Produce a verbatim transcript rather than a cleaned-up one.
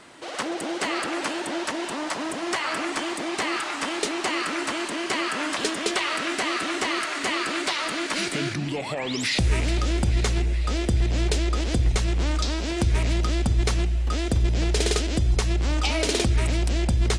Harlem Shake.